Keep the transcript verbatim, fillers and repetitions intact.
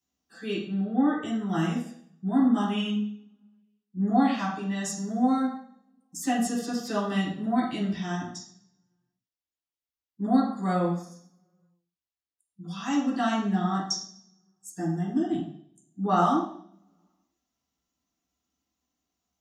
create more in life, more money, more happiness, more sense of fulfillment, more impact, more growth. Why would I not spend my money? Well,